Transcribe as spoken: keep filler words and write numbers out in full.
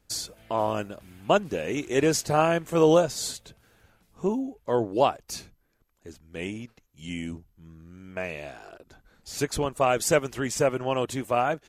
On Monday, it is time for the list. Who or what has made you mad? six one five, seven three seven, one oh two five.